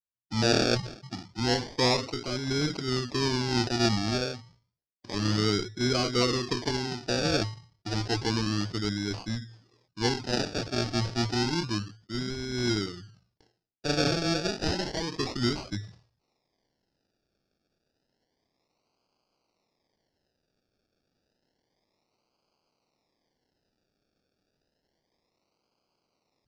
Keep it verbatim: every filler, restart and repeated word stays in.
Mas meu quarto tá muito, muito academia. E agora eu tô com um pé, eu tô com uma academia assim. Meu pé tá com conteúdo e... eu falo que eu cheguei assim.